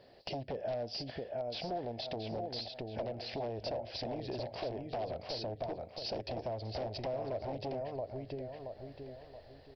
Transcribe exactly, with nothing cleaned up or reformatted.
Keep it as, keep it as small instalments and then fly it off. So use it as a credit balance. So put, say, two thousand pounds down like we do.